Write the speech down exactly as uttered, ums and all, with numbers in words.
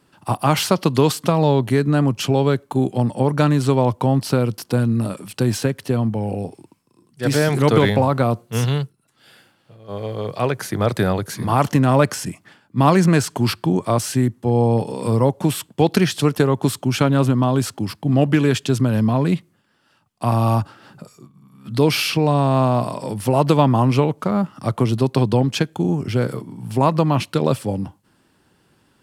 A až sa to dostalo k jednému človeku, on organizoval koncert, ten v tej sekte, on bol... Ja viem, robil ktorý. plagát. Uh-huh. Uh, Alexi, Martin Alexi. Martin Alexi. Mali sme skúšku, asi po roku, po tri štvrte roku skúšania sme mali skúšku. Mobily ešte sme nemali. A došla Vladová manželka, akože do toho domčeku, že Vlado, máš telefon.